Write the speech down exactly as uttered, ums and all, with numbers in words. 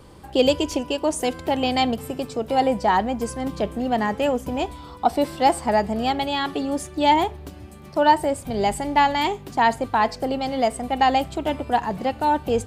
केले के छिलके को सिफ्ट कर लेना है मिक्सी के छोटे वाले जार में जिसमें हम चटनी बनाते हैं उसी में। और फिर फ्रेश हरा धनिया मैंने यहाँ पे यूज़ किया है। थोड़ा सा इसमें लहसुन डालना है, चार से पाँच कली मैंने लहसुन का डाला है, एक छोटा टुकड़ा अदरक का और टेस्ट